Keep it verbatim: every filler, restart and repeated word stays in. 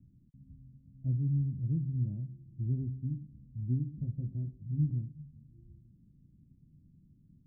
Avenue Régina, zéro six, deux cent cinquante Mouzins.